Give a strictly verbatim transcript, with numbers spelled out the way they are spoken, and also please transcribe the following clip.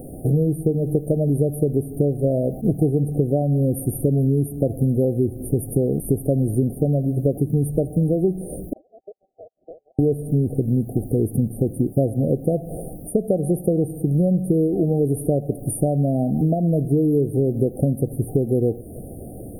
Mniejsze no to kanalizacja deszczowa, uporządkowanie systemu miejsc parkingowych, przez co zostanie zwiększona liczba tych miejsc parkingowych. Jezdni chodników to jest ten trzeci ważny etap. Przetarg został rozstrzygnięty, umowa została podpisana. Mam nadzieję, że do końca przyszłego roku